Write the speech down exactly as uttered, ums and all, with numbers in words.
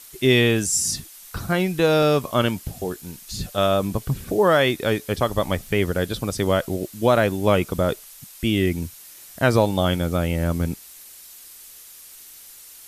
is kind of unimportant. Um, but before I, I, I talk about my favorite, I just want to say what, what I like about being as online as I am. And